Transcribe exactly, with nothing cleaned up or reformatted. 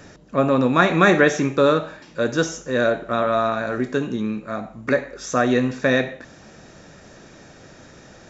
Oh no no, mine mine very simple. Uh, just uh, uh, written in uh, black science fair.